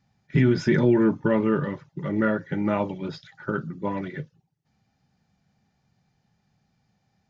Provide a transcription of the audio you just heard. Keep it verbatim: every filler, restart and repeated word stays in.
He was the older brother of American novelist Kurt Vonnegut.